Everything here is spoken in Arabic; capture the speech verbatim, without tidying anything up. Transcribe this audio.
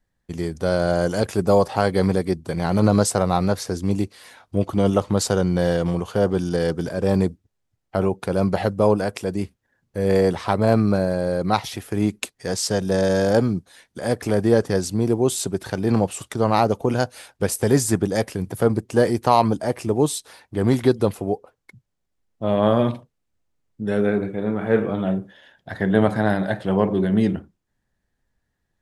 زميلي، ده الاكل دوت حاجه جميله جدا. يعني انا مثلا عن نفسي يا زميلي ممكن اقول لك مثلا آه، ملوخيه بال- بالارانب. حلو الكلام، بحب اوي الاكله دي. آه، الحمام آه، محشي فريك، يا سلام. الاكله ديت يا زميلي بص بتخليني مبسوط كده وانا قاعد اكلها. بستلذ بالاكل، انت فاهم، بتلاقي طعم الاكل بص جميل جدا في بقك. اه، ده ده ده كلام حلو. انا اكلمك انا عن اكله برضو جميله.